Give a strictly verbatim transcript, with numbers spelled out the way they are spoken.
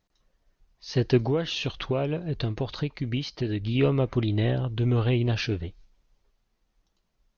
Cette gouache sur toile est un portrait cubiste de Guillaume Apollinaire demeuré inachevé.